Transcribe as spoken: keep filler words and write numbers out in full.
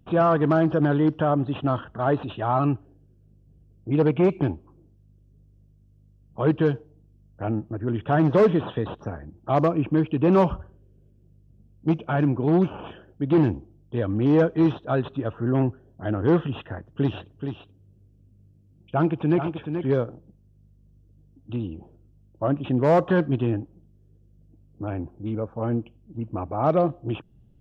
Jahre gemeinsam erlebt haben, sich nach dreißig Jahren wieder begegnen. Heute kann natürlich kein solches Fest sein, aber ich möchte dennoch mit einem Gruß beginnen, der mehr ist als die Erfüllung einer Höflichkeitspflicht. Pflicht. Ich danke zunächst, danke zunächst für die freundlichen Worte, mit denen mein lieber Freund Dietmar Bader mich